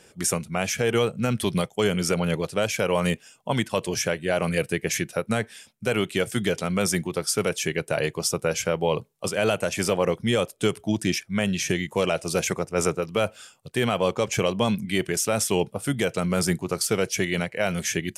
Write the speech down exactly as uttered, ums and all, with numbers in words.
Viszont más helyről nem tudnak olyan üzemanyagot vásárolni, amit hatósági áron értékesíthetnek, derül ki a Független Benzinkutak Szövetsége tájékoztatásából. Az ellátási zavarok miatt több kút is mennyiségi korlátozásokat vezetett be. A témával kapcsolatban Gépész László, a Független Benzinkutak Szövetségének elnökségi